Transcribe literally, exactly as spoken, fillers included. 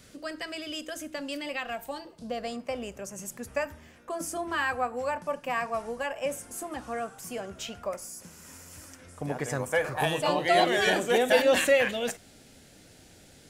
cincuenta mililitros y también el garrafón de veinte litros. Así es que usted consuma agua Gugar porque agua Gugar es su mejor opción, chicos. Como ya que se antoja. Como, como que ya me dio sed, ¿no?